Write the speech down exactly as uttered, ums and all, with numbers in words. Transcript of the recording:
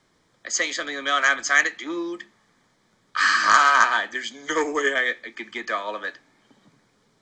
I sent you something in the mail and I haven't signed it? Dude. Ah, there's no way I, I could get to all of it.